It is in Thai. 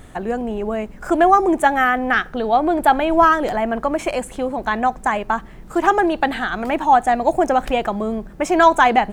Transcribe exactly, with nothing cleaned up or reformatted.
เรื่องนี้เว้ยคือไม่ว่ามึงจะงานหนักหรือว่ามึงจะไม่ว่างหรืออะไรมันก็ไม่ใช่ excuse ของการนอกใจปะคือถ้ามันมีปัญหามันไม่พอใจมันก็ควรจะมาเคลียร์กับมึงไม่ใช่นอกใจแบบ